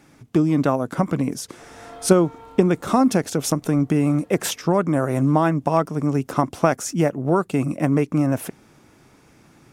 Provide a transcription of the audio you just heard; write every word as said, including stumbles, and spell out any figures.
billion-dollar companies. So in the context of something being extraordinary and mind-bogglingly complex, yet working and making an effect,